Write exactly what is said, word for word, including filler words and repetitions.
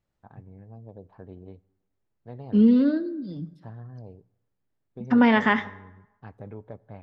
อันนี้น่าจะเป็นทะเลไม่แน่อืมใช่พี่เหตุผลทำไมล่ะคะ มันอาจจะดูแปลก